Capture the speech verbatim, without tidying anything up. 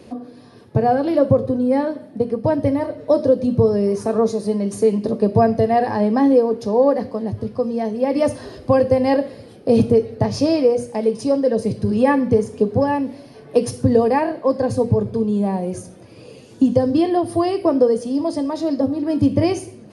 para darle la oportunidad de que puedan tener otro tipo de desarrollos en el centro, que puedan tener, además de ocho horas con las tres comidas diarias, poder tener este, talleres a elección de los estudiantes, que puedan explorar otras oportunidades. Y también lo fue cuando decidimos en mayo del dos mil veintitrés